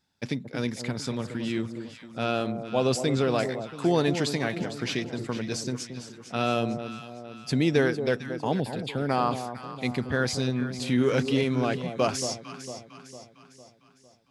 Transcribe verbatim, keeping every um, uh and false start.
I think I think it's kind of similar for you. Um, while those things are like cool and interesting, I can appreciate them from a distance. Um, to me, they're they're almost a turn off in comparison to a game like Bus.